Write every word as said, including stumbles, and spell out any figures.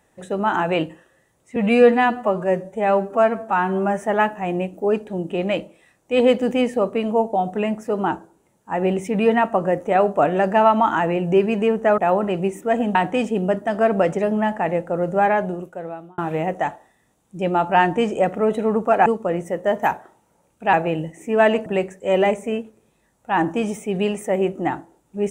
માં આવેલ સ્ટુડિયોના પગથિયા ઉપર પાન મસાલા ખાઈને કોઈ થૂંકે નહીં તે હેતુથી શોપિંગો કોમ્પ્લેક્સોમાં આવેલ સીડીઓના પગથિયા ઉપર લગાવવામાં આવેલ દેવી દેવતાઓને વિશ્વ હિન્દુ પ્રાંતિજ હિંમતનગર બજરંગના કાર્યકરો દ્વારા દૂર કરવામાં આવ્યા હતા, જેમાં પ્રાંતિજ એપ્રોચ રોડ ઉપર પરિસર તથા આવેલ Shivalik complex, LIC, Prantij civil સહિતના